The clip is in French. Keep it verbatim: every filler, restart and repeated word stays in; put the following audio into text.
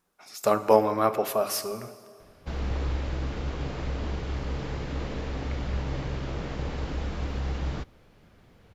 C'est le bon moment pour faire ça, là.